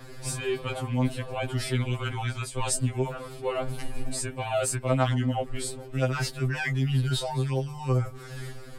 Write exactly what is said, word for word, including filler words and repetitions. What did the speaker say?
C'est pas tout le monde qui pourrait toucher une revalorisation à ce niveau. Voilà, c'est pas, c'est pas un argument en plus. La vaste blague des mille deux cents euros. Euh...